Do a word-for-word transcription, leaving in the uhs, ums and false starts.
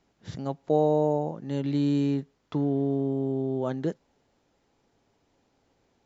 Singapore nearly two hundred